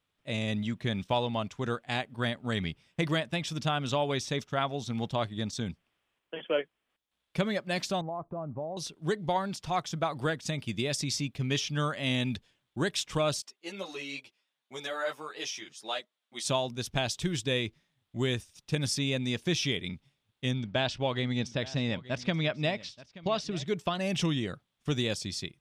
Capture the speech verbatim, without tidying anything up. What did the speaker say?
and you can follow him on Twitter at Grant Ramey. Hey, Grant, thanks for the time. As always, safe travels, and we'll talk again soon. Thanks, Mike. Coming up next on Locked On Vols, Rick Barnes talks about Greg Sankey, the S E C commissioner, and Rick's trust in the league when there are ever issues, like we saw this past Tuesday with Tennessee and the officiating in the basketball game against Texas A and M. That's coming up next. Plus, it was a good financial year for the S E C.